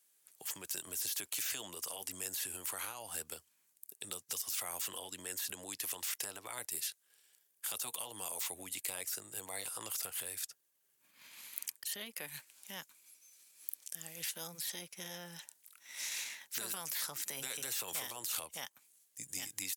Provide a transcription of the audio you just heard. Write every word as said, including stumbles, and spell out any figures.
Of met een, met een stukje film, dat al die mensen hun verhaal hebben. En dat, dat het verhaal van al die mensen de moeite van het vertellen waard is. Het gaat ook allemaal over hoe je kijkt en, en waar je aandacht aan geeft. Zeker, ja. Daar is wel een zekere verwantschap, denk daar, ik. Daar is wel een ja. verwantschap. Ja. Die, die, ja. die,